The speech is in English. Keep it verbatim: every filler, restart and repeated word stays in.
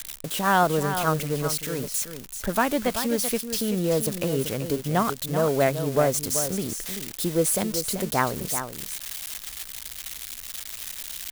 A child was encountered in the streets. Provided that he was fifteen years of age and did not know where he was to sleep, he was sent to the galleys.